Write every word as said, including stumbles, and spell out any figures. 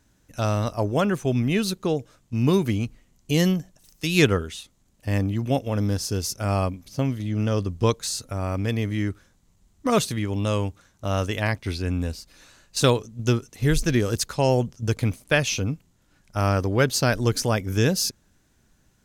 uh, a wonderful musical movie in theaters, and you won't want to miss this. Um, some of you know the books. Uh, many of you, most of you will know uh, the actors in this. So the here's the deal. It's called The Confession. Uh, the website looks like this.